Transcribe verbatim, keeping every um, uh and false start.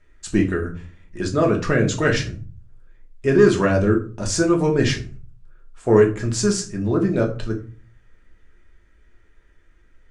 speaker is not a transgression. It is rather a sin of omission, for it consists in living up to the